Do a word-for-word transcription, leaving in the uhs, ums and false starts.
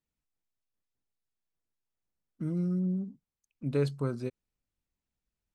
Mm, después de